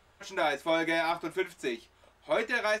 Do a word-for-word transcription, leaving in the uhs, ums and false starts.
Merchandise, Folge achtundfünfzig. Heute reist